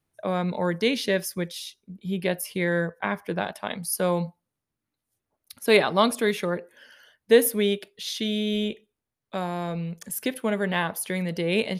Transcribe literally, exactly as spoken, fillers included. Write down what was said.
um, or day shifts, which he gets here after that time. So, so yeah, long story short, this week she um, skipped one of her naps during the day, and